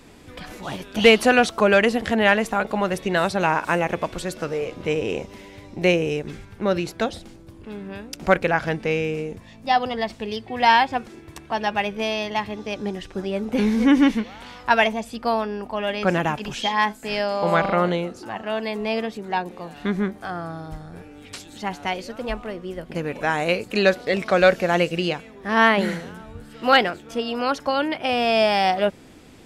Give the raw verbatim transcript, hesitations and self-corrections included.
Qué fuerte. De hecho, los colores en general estaban como destinados a la, a la ropa, pues esto, de, de, de modistos. Uh-huh. Porque la gente... Ya, bueno, en las películas, cuando aparece la gente menos pudiente, aparece así con colores con grisáceos, o marrones. Marrones, negros y blancos. Uh-huh. Ah... O sea, hasta eso tenían prohibido. De verdad, ¿eh? Los, el color que da alegría. Ay. Bueno, seguimos con eh, los